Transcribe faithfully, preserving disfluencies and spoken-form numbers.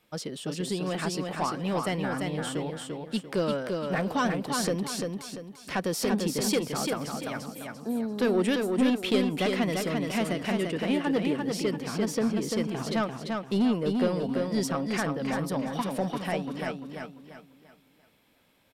写的书，就是因为它是跨，你有在拿捏说一个男跨女的身体，他的身体的线条长什么样子。嗯，对，我觉得那一篇你在看的时候，你开始看就觉得，哎，他的脸的线条，他的身体的线条，好像好像隐隐的跟我们日常看的某种画风不太一样。